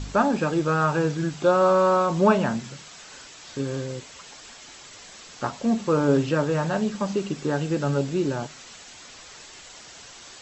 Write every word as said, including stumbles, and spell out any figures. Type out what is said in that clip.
pas, j'arrive à un résultat moyen. Par contre, euh, j'avais un ami français qui était arrivé dans notre ville à